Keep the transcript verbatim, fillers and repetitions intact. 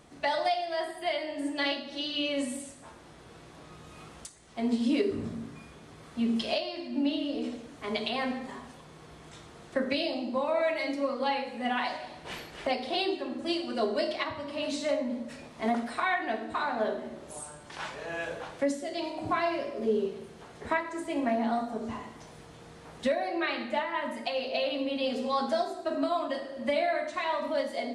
ballet lessons, Nikes, and you, you gave me an anthem for being born into a life that I, that came complete with a W I C application and a card of parliaments, for sitting quietly, practicing my alphabet, during my dad's A A meetings while adults bemoaned their childhoods and